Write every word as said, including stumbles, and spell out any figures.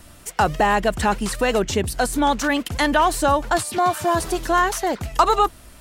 A bag of Takis Fuego chips, a small drink, and also a small Frosty Classic. Up, up, up.